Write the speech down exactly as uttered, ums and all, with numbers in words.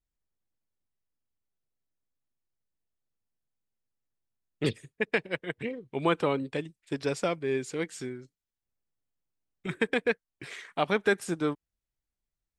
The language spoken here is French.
Au moins, t'es en Italie. C'est déjà ça, mais c'est vrai que c'est... Après, peut-être c'est de